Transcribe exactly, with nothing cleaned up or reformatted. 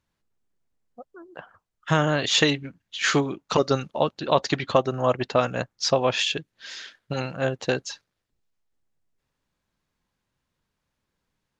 Ha şey, şu kadın at, at gibi kadın var bir tane savaşçı. Hı, evet evet.